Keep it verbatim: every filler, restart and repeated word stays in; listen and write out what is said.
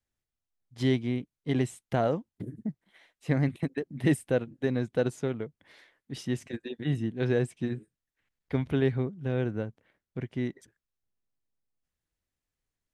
llegue el estado, ¿se va a entender? De estar, de no estar solo. Sí, es que es difícil, o sea, es que es complejo, la verdad, porque